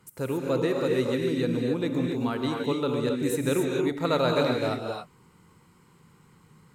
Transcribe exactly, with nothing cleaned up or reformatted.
ಭಕ್ತರು ಪದೇ ಪದೇ ಎಮ್ಮೆಯನ್ನು ಮೂಲೆ ಗುಂಪು ಮಾಡಿ ಕೊಲ್ಲಲು ಯತ್ನಿಸಿದರೂ ವಿಫಲರಾಗಲಿಲ್ಲ.